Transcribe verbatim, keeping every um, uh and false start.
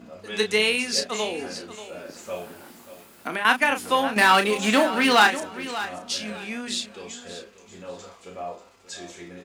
the days of old. I mean, I've got a phone now, and you, you don't realize you use. It does hit your nose after about two, three minutes.